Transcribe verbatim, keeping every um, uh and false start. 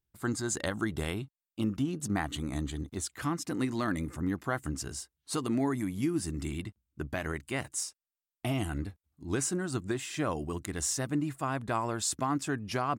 Preferences every day? Indeed's matching engine is constantly learning from your preferences, so the more you use Indeed, the better it gets. And listeners of this show will get a seventy-five dollars sponsored job